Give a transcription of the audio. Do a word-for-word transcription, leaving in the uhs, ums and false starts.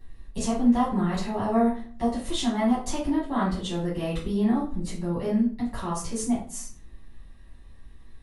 It happened that night, however, that the fisherman had taken advantage of the gate being open to go in and cast his nets.